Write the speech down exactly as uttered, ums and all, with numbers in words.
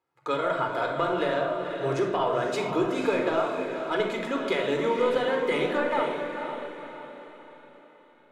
उपकरण हाताक बांदल्यार म्हज्या पावलांची गती कळटा आनी कितल्यो कॅलरी उण्यो जाल्यात तेंय कळटा.